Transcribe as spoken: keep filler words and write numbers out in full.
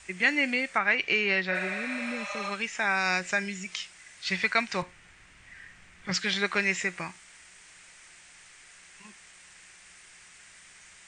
J'ai bien aimé, pareil, et euh, j'avais même mis en favori sa, sa musique. J'ai fait comme toi, parce que je le connaissais pas.